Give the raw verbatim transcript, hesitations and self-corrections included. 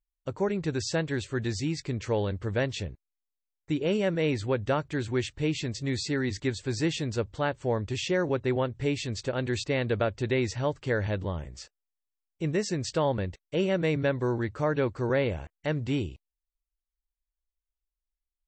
according to the Centers for Disease Control and Prevention. The A M A's What Doctors Wish Patients Knew series gives physicians a platform to share what they want patients to understand about today's healthcare headlines. In this installment, A M A member Ricardo Correa, M D